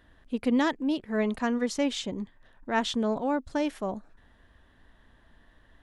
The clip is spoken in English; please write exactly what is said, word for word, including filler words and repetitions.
He could not meet her in conversation, rational or playful.